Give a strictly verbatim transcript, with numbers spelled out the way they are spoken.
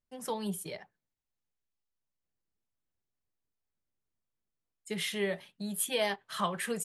轻松一些，就是一切好处